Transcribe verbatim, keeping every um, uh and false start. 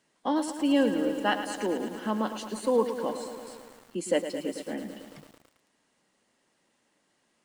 "Ask the owner of that stall how much the sword costs," he said to his friend.